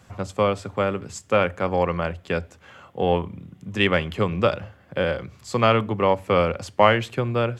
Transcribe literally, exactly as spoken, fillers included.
marknadsföra sig själv, stärka varumärket och driva in kunder. Så när det går bra för Aspires kunder